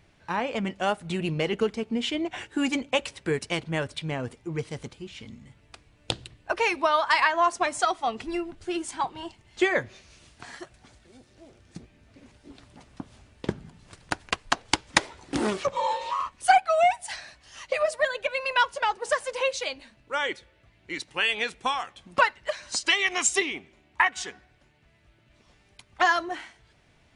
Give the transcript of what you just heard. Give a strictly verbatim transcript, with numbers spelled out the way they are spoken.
I am an off-duty medical technician who is an expert at mouth-to-mouth resuscitation. Okay, well, I, I lost my cell phone. Can you please help me? Sure. Psychoids! He was really giving me mouth-to-mouth resuscitation. Right. He's playing his part. But... Stay in the scene. Action. Um...